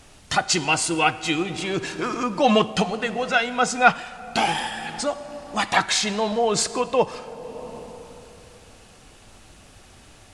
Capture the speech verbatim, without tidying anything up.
立ちますは重々ごもっともでございますが、どうぞ私の申すこと